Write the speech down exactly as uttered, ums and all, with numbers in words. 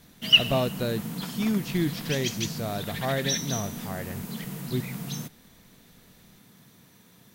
about the huge, huge trades we saw. The Harden, no, Harden. We